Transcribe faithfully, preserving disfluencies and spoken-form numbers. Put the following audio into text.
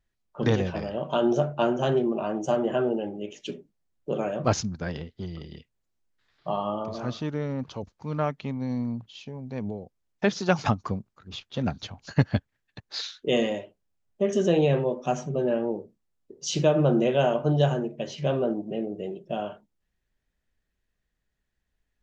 거기에 네네네. 가나요? 안사, 안산이면 안산이 하면은 이렇게 쭉 떠나요? 맞습니다. 예, 예, 예. 예. 근데 아, 사실은 접근하기는 쉬운데 뭐 헬스장만큼 그렇게 쉽진 않죠. 예. 헬스장에 뭐 가서 그냥 시간만 내가 혼자 하니까 시간만 내면 되니까